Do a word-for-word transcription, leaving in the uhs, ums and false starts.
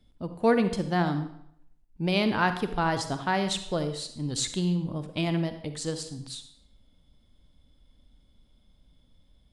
According to them, man occupies the highest place in the scheme of animate existence.